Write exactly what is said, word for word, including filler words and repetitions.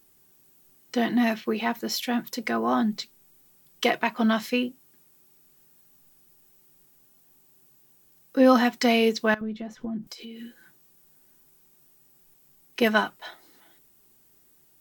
Don't know if we have the strength to go on, to get back on our feet. We all have days where we just want to give up.